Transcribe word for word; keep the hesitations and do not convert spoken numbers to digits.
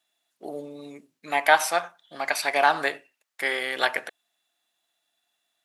un, una casa, una casa grande, que la que